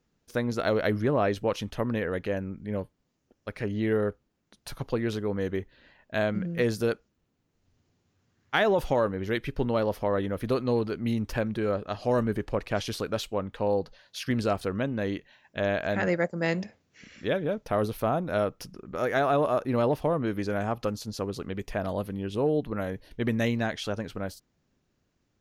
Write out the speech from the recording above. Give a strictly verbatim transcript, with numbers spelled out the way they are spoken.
things that I, I realized watching Terminator again, you know, like a year, a couple of years ago maybe, um, mm-hmm. is that I love horror movies, right? People know I love horror. You know, if you don't know that me and Tim do a, a horror movie podcast just like this one called Screams After Midnight. Uh, and highly recommend. Yeah, yeah. Tara's a fan. Uh, I, I, you know, I love horror movies, and I have done since I was like maybe ten, eleven years old. When I maybe nine actually, I think it's when I